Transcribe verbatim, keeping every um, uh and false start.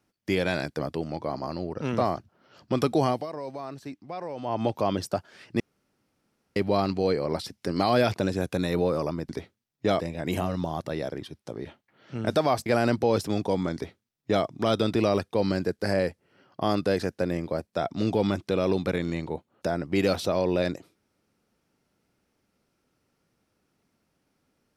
tiedän, että mä tuun mokaamaan uudestaan. Mm. Mutta kunhan varo vaan, varomaan mokaamista, niin ei vaan voi olla sitten. Mä ajattelin sitä, että ne ei voi olla mitään. Ja mitenkään ihan maata järisyttäviä. Mm. Että vastikäläinen poisti mun kommentti. Ja laitoin tilalle kommentti, että hei, anteeksi, että, niinku, että mun kommentti oli alun perin niinku, tämän videossa olleen